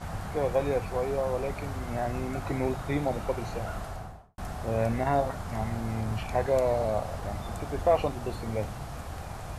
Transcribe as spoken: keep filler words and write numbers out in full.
غالية شوية، ولكن يعني ممكن نقول قيمة مقابل سعر. آه، إنها يعني مش حاجة يعني أنت بتدفع عشان تتبسط من الآخر.